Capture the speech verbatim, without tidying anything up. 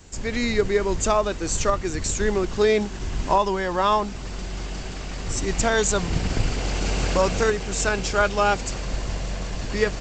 This video you'll be able to tell that this truck is extremely clean all the way around. See, tires have about thirty percent tread left. B F